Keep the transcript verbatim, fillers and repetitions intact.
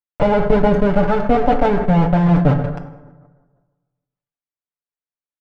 El ochenta y cinco por ciento coincide con nosotros.